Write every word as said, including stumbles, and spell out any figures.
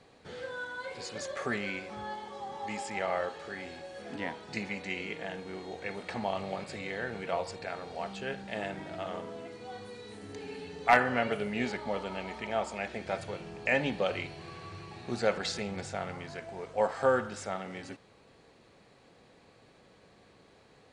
This was pre-V C R, pre-D V D, yeah. and we would, it would come on once a year, and we'd all sit down and watch it. And um, I remember the music more than anything else, and I think that's what anybody who's ever seen The Sound of Music would, or heard The Sound of Music